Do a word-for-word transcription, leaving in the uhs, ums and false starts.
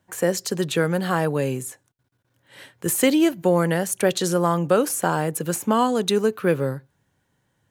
access to the German highways. The city of Borna stretches along both sides of a small Adulik river.